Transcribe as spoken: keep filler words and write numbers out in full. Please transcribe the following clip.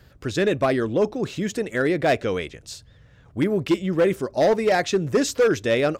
Presented by your local Houston area Geico agents. We will get you ready for all the action this Thursday on